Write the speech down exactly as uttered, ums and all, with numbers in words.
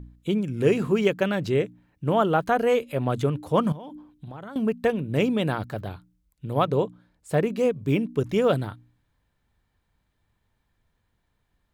ᱤᱧ ᱞᱟᱹᱭ ᱦᱩᱭ ᱟᱠᱟᱱᱟ ᱡᱮ ᱱᱚᱶᱟ ᱞᱟᱛᱟᱨ ᱨᱮ ᱮᱢᱟᱡᱚᱱ ᱠᱷᱚᱱ ᱦᱚᱸ ᱢᱟᱨᱟᱝ ᱢᱤᱫᱴᱟᱝ ᱱᱟᱹᱭ ᱢᱮᱱᱟᱜ ᱟᱠᱟᱫᱟ ᱾ ᱱᱚᱶᱟ ᱫᱚ ᱥᱟᱹᱨᱤᱜᱮ ᱵᱤᱱ ᱯᱟᱹᱛᱭᱟᱹᱣ ᱟᱱᱟᱜ ᱾